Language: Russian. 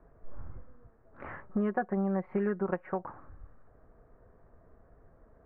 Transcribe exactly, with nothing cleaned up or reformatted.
Нет, это не насилие, дурачок.